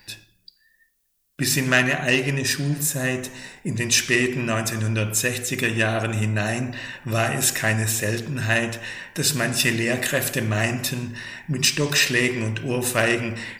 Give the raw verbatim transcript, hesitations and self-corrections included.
Bis in meine eigene Schulzeit in den späten neunzehnhundertsechziger Jahren hinein war es keine Seltenheit, dass manche Lehrkräfte meinten, mit Stockschlägen und Ohrfeigen